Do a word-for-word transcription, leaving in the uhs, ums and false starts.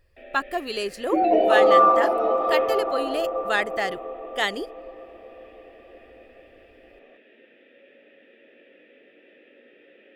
పక్క విలేజ్లో వాళ్ళంతా కట్టెల పొయ్యిలే వాడతారు కానీ